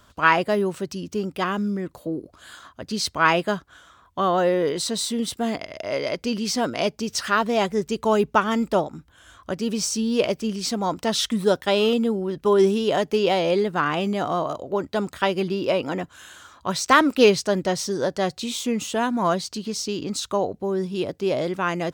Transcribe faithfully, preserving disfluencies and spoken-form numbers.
sprækker jo, fordi det er en gammel kro, og de sprækker. Og øh, så synes man, at det er ligesom, at det træværket, det går i barndom. Og det vil sige, at det er ligesom om, der skyder grene ud, både her og der, alle vejene og rundt om krækeleringerne. Og stamgæsterne, der sidder der, de synes sørme også, de kan se en skov både her og der, alle vejene.